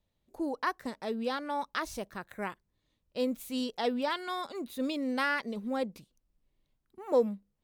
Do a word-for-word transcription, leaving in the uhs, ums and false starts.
ku aka awia no ahyɛ kakra, enti awia no ntumi nna ne ho adi. Mmom,